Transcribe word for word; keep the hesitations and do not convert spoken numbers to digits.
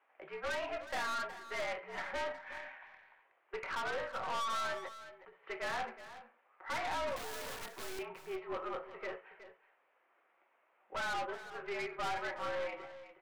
I definitely have found that the colours on the sticker probably are a little misleading compared to what the lipstick is. Wow, this is a very vibrant red.